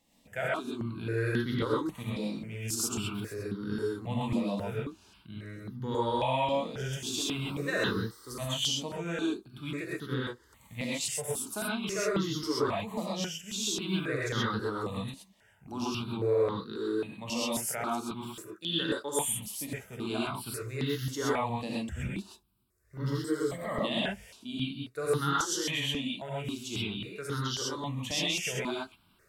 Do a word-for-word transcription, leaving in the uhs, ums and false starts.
każdym wideo, miejscu, żeby monologowym, bo rzeczywiście nie minęły. To znaczy, że to były tweety, które w jakiś sposób wcale nie chciały mieć dużo lajków, ale rzeczywiście nie wiem, jak działa ten algorytm. Może było, może on sprawdza, ile osób z tych, które ja obserwuję, widziało ten tweet. Możliwe, że tak, nie? I, I to znaczy, że jeżeli oni widzieli, to znaczy, że on był częścią